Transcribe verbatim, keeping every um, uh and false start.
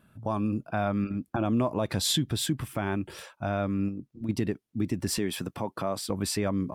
one, um, and I'm not like a super super fan. Um, we did it. We did the series for the podcast. Obviously, I'm